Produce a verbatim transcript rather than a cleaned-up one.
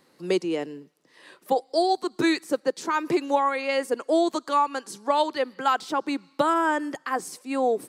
Midian. For all the boots of the tramping warriors and all the garments rolled in blood shall be burned as fuel